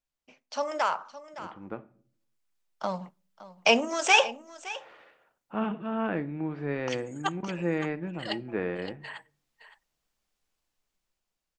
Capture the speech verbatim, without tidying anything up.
정답. 어, 정답? 어. 앵무새? 아, 아, 앵무새. 앵무새는 아닌데.